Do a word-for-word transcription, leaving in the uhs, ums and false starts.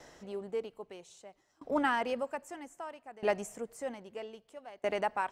di Ulderico Pesce, una rievocazione storica della distruzione di Gallicchio Vetere da parte